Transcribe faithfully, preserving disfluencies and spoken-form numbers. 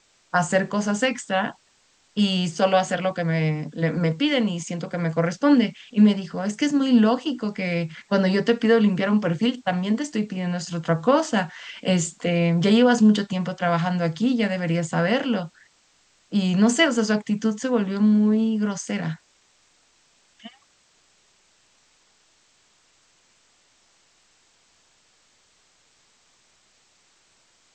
hacer cosas extra y solo hacer lo que me, le- me piden y siento que me corresponde. Y me dijo, es que es muy lógico que cuando yo te pido limpiar un perfil, también te estoy pidiendo esta otra cosa. Este, ya llevas mucho tiempo trabajando aquí, ya deberías saberlo. Y no sé, o sea, su actitud se volvió muy grosera.